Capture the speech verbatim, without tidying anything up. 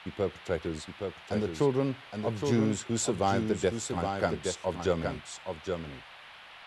perpetrators, perpetrators and the children and the of children Jews who survived Jews the death camps of Germany. Of Germany.